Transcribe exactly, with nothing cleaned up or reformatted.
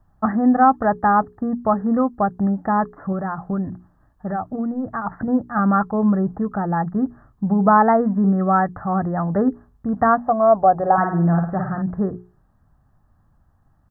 महेन्द्र प्रतापकी पहिलो पत्नीका छोरा हुन् र उनी आफ्नी आमाको मृत्युका लागि बुबालाई जिम्मेवार ठहर्याउँदै पितासँग बदला लिन चाहन्थे।